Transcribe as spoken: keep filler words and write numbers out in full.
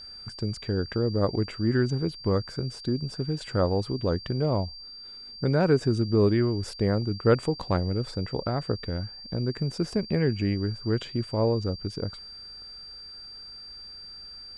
Langston's character about which readers of his books and students of his travels would like to know, and that is his ability to withstand the dreadful climate of Central Africa and the consistent energy with which he follows up his exploration.